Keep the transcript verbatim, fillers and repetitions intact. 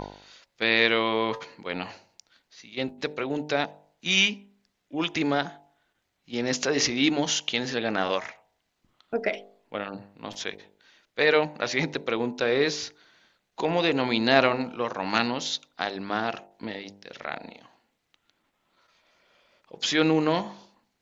Pero bueno, siguiente pregunta y última. Y en esta decidimos quién es el ganador. Ok. Bueno, no sé. Pero la siguiente pregunta es, ¿cómo denominaron los romanos al mar Mediterráneo? Opción uno,